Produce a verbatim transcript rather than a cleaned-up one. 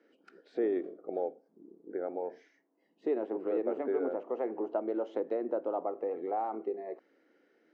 Sí, como, digamos... Sí, nos influyen, nos influyen muchas cosas, incluso también los setenta, toda la parte del glam, tiene...